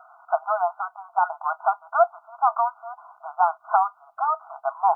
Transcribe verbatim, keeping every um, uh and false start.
很多人说这一家美国超级高级新创公司也让超级高铁的梦